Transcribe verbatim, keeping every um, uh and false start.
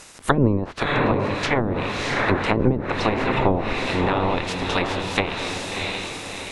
Friendliness took the place of charity, contentment the place of hope, and knowledge the place of faith.